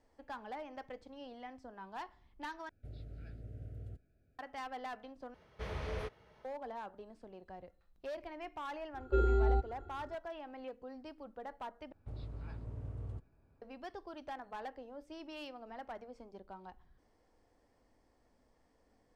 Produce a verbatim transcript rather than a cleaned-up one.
இருக்காங்களா, எந்த பிரச்சனையும் இல்லைன்னு சொன்னாங்க. நாங்கள் வர தேவையில்லை அப்படின்னு சொன்ன போகலை அப்படின்னு சொல்லியிருக்காரு. ஏற்கனவே பாலியல் வன்கொடுமை வழக்கில் பாஜக எம்எல்ஏ குல்தீப் உட்பட பத்து விபத்து குறித்தான வழக்கையும் சிபிஐ இவங்க மேலே பதிவு செஞ்சுருக்காங்க.